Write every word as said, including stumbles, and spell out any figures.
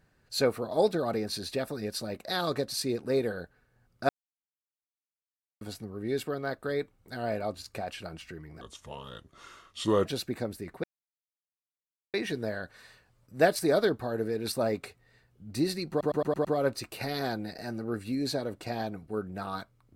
So for older audiences, definitely it's like, eh, I'll get to see it later. Uh, if the reviews weren't that great, all right, I'll just catch it on streaming then. That's fine. So that it just becomes the equation there. That's the other part of it, is like Disney brought, brought, brought it to Cannes, and the reviews out of Cannes were not